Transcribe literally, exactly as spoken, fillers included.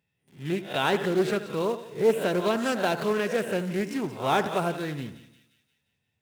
मी काय करू शकतो हे सर्वांना दाखवण्याच्या संधीची वाट पाहतोय मी.